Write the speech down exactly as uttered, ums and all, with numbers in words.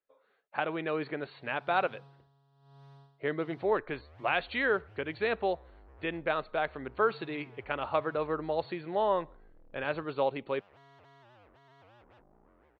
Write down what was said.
How do we know he's going to snap out of it here moving forward? Because last year, good example, didn't bounce back from adversity. It kind of hovered over him all season long, and as a result, he played